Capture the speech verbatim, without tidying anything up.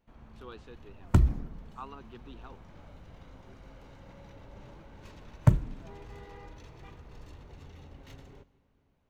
So I said to him, Allah give thee help.